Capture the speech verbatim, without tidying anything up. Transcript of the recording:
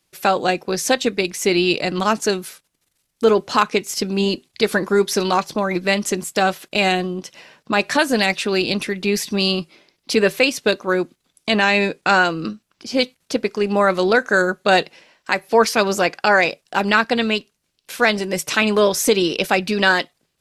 felt like was such a big city and lots of little pockets to meet different groups and lots more events and stuff. And my cousin actually introduced me to the Facebook group, and I um t- typically more of a lurker, but I forced, I was like, all right, I'm not going to make friends in this tiny little city if I do not